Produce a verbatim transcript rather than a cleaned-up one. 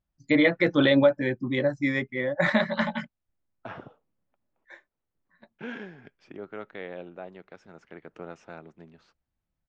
Querías que tu lengua te detuviera así de que... Sí, yo creo que el daño que hacen las caricaturas a los niños.